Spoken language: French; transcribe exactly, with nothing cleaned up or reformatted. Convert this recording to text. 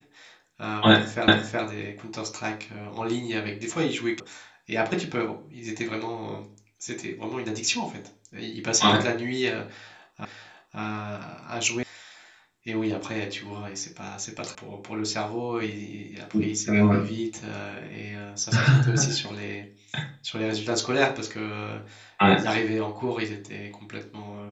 euh, Ouais, pour faire, ouais. pour faire des Counter-Strike euh, en ligne avec. Des fois, ils jouaient. Et après, tu peux. Ils étaient vraiment. euh, C'était vraiment une addiction en fait. Ils passaient toute Ouais. la nuit euh, à, à jouer. Et oui, après, tu vois, et c'est pas, c'est pas très pour, pour le cerveau. Et, et après, il Ouais, s'énerve ouais. vite. euh, et euh, ça s'impactait aussi sur les, sur les résultats scolaires parce que euh, ils Ouais. arrivaient en cours, ils étaient complètement euh,